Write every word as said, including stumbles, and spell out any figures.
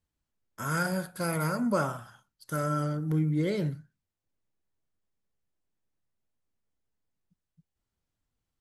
Ah, caramba, está muy bien.